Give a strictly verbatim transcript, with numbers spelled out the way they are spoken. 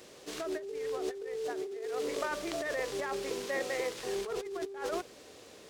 No te sirvo de presta dinero, ni más intereses a fin de mes. Por mi cuenta